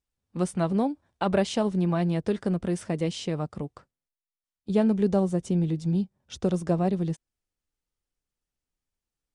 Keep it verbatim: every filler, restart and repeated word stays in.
В основном обращал внимание только на происходящее вокруг. Я наблюдал за теми людьми, что разговаривали с